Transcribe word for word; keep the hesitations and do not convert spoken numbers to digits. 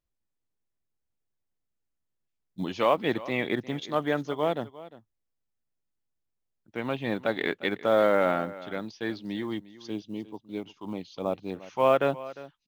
Jovem, ele tem, ele tem vinte e nove anos agora. Então imagina, ele tá, ele tá tirando seis mil e seis mil e poucos euros por mês de salário dele. Fora